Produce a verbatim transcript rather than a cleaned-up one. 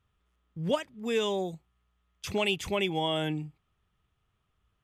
what will twenty twenty-one